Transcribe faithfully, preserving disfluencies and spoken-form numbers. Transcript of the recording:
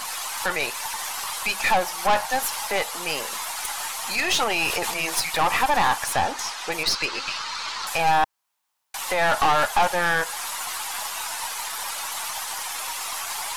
for me. Because what does fit mean? Usually it means you don't have an accent when you speak, and there are other